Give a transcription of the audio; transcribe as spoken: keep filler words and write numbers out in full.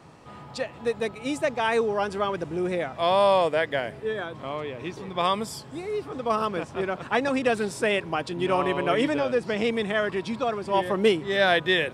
The, the, he's the guy who runs around with the blue hair. Oh, that guy. Yeah. Oh, yeah. He's from the Bahamas? Yeah, he's from the Bahamas. You know, I know he doesn't say it much, and you no, don't even know. Even does. though there's Bahamian heritage, you thought it was all yeah. for me. Yeah, I did.